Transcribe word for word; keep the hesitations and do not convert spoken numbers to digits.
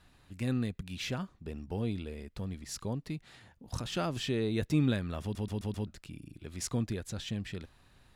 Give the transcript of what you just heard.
ארגן פגישה בין בוי לטוני ויסקונטי. הוא חשב שיתאים להם לעבוד ועוד ועוד ועוד, כי לויסקונטי יצא שם של